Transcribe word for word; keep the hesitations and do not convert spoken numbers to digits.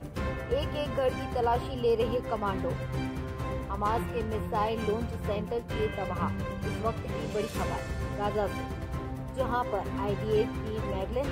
एक एक घर की तलाशी ले रहे कमांडो। हमास के मिसाइल लॉन्च सेंटर किए तबाह। इस वक्त की बड़ी खबर गाजा से, जहां पर आई डी एफ की मैगलन